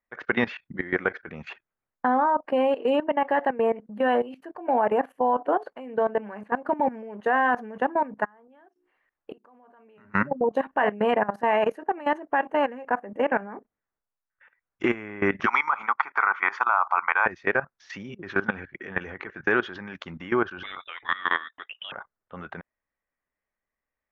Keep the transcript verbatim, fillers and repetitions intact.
La experiencia, vivir la experiencia. Ah, okey. Y ven acá también, yo he visto como varias fotos en donde muestran como muchas muchas montañas y como también Ujú. como muchas palmeras, o sea, eso también hace parte del eje cafetero, ¿no? Eh, yo me imagino que te refieres a la palmera de cera. Sí, eso es en el eje en el eje cafetero, eso es en el Quindío, eso es donde tenemos